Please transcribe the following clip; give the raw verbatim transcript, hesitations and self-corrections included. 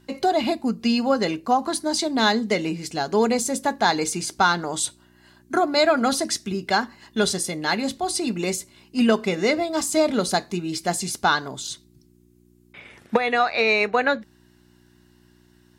director ejecutivo del Caucus Nacional de Legisladores Estatales Hispanos. Romero nos explica los escenarios posibles y lo que deben hacer los activistas hispanos. Bueno, eh, bueno.